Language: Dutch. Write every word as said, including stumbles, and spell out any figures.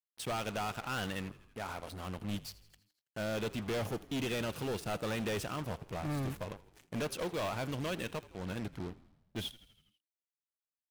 zware dagen aan. En ja, hij was nou nog niet uh, dat die berg op iedereen had gelost. Hij had alleen deze aanval geplaatst mm. toevallig. En dat is ook wel, hij heeft nog nooit een etappe gewonnen in de Tour. Dus